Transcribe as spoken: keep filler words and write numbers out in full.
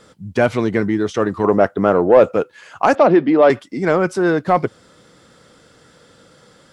definitely going to be their starting quarterback no matter what. But I thought he'd be like, you know, it's a competition.